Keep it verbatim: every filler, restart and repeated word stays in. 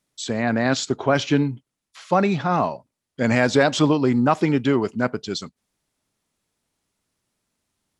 San asks the question, funny how, and has absolutely nothing to do with nepotism.